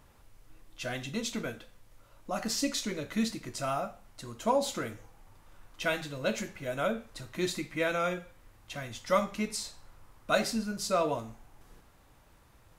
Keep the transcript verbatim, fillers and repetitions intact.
Change an instrument, like a six-string acoustic guitar to a twelve-string. Change an electric piano to acoustic piano. Change drum kits, basses and so on.